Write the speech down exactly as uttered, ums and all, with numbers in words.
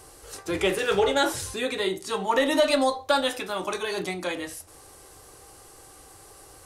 というわけで全部盛ります。というわけで一応盛れるだけ盛ったんですけども、これくらいが限界です。